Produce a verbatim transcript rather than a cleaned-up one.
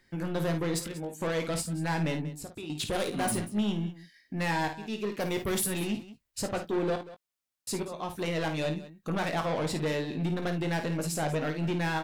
hanggang November is removed for records namin sa page. Pero it doesn't mean na titigil kami personally sa pagtulong. Siguro offline na lang yun. Kung maki ako or si Del, hindi naman din natin masasabi or hindi na